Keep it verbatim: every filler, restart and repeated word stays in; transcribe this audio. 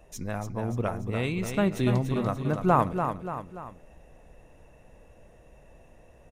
albo ubranie i znajdują brunatne plamy.